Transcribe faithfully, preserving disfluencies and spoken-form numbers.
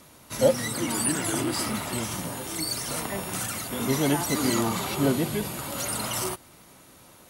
Ja? Wissen wir nicht, dass du schnell weg bist?